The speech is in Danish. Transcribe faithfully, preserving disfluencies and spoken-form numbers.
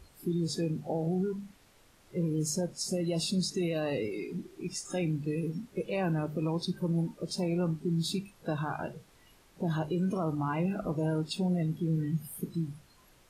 følgesvøm overhovedet. Øh, så, så jeg synes, det er øh, ekstremt øh, beærende at få lov til at komme ind og tale om det musik, der har, der har ændret mig og været toneangivende, fordi